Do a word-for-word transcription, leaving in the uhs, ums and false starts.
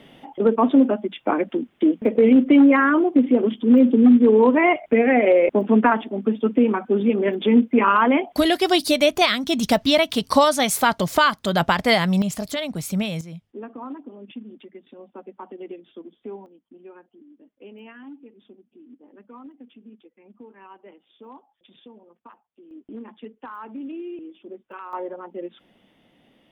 dove possono partecipare tutti. Perché riteniamo che sia lo strumento migliore per confrontarci con questo tema così emergenziale. Quello che voi chiedete è anche di capire che cosa è stato fatto da parte dell'amministrazione in questi mesi. La cronaca non ci dice che siano state fatte delle risoluzioni migliorative e neanche risolutive. La cronaca ci dice che ancora adesso ci sono fatti inaccettabili sulle strade davanti alle scuole.